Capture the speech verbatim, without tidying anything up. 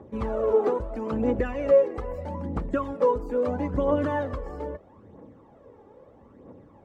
You doing it direct. Don't go through the corners.